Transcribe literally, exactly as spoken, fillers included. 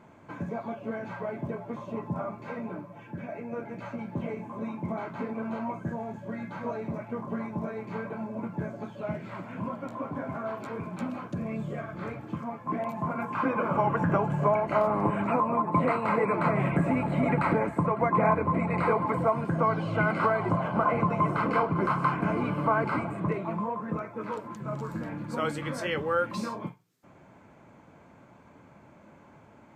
Got my dress right up with shit, I'm in them. Patting of the T K, sleep by denim. On my songs replay like a relay rhythm. Who the best beside you? Motherfucker, I'm with you. Do my thing, yeah, big trunk bangs when I sit up. Forrest dope song, um, Luke can't hit him. T K the best, so I gotta be the dopest. I'm the star to shine brightest. My alias is opus. I eat five beats a day. I'm hungry like the locust. So as you can see, it works.